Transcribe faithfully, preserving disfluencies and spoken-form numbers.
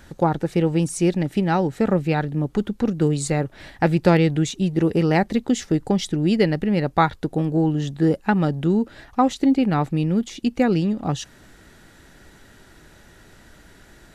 Quarta-feira vencer na final o Ferroviário de Maputo por dois a zero. A vitória dos hidroelétricos foi construída na primeira parte com golos de Amadou aos trinta e nove minutos e Telinho aos